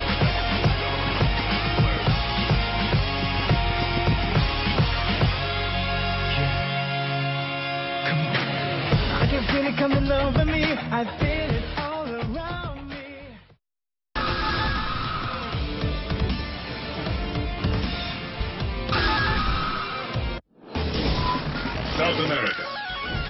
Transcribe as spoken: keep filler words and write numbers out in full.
I can feel it coming over me. I feel it all around me. South America.